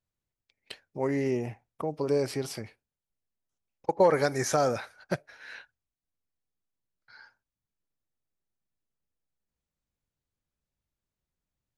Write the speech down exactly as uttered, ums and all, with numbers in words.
muy, ¿cómo podría decirse? Poco organizada.